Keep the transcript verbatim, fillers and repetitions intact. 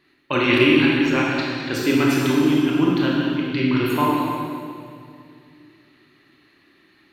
Olli Rehn hat gesagt, dass wir Mazedonien ermuntern in den Reformen.